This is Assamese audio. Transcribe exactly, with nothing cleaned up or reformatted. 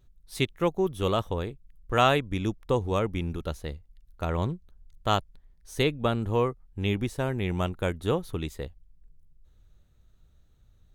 চিত্ৰকূট জলাশয় প্ৰায় বিলুপ্ত হোৱাৰ বিন্দুত আছে, কাৰণ তাত চেক বান্ধৰ নিৰ্বিচাৰ নিৰ্মাণ কাৰ্য্য চলিছে।